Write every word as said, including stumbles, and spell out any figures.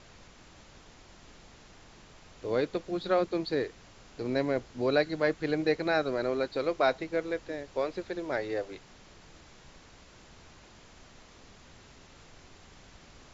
तो वही तो पूछ रहा हूँ तुमसे। तुमने मैं बोला कि भाई फिल्म देखना है, तो मैंने बोला चलो बात ही कर लेते हैं। कौन सी फिल्म आई है अभी?